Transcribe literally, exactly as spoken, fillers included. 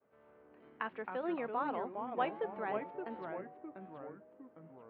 After filling your bottle, wipe the threads and swirl.